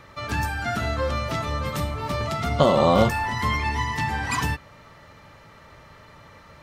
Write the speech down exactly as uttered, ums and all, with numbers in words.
Aww.